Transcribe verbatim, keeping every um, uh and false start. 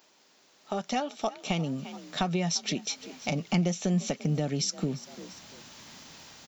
Hotel Fort Canning, Carver Street, and Anderson Secondary School.